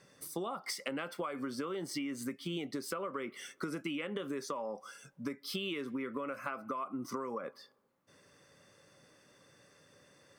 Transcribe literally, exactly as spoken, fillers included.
flux. And that's why resiliency is the key and to celebrate, because at the end of this all, the key is we are going to have gotten through it.